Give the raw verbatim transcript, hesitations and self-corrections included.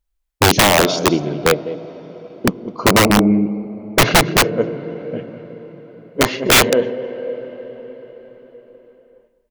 의사 아저씨들이 있는데 그분